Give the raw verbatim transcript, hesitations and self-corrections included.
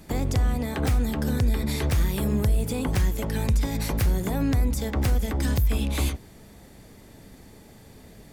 The diner on the corner, I am waiting at the counter for the man to pour the coffee.